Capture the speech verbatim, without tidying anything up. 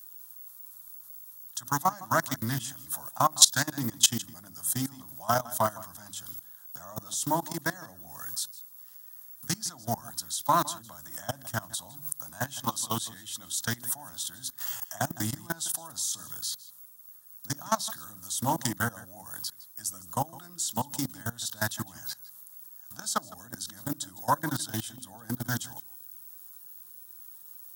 To provide recognition for outstanding achievement in the field of wildfire prevention, there are the Smokey Bear Awards. These awards are sponsored by the Ad Council, the National Association of State Foresters, and the U S Forest Service. The Oscar of the Smokey Bear Awards is the Golden Smokey Bear Statuette. This award is given to organizations or individuals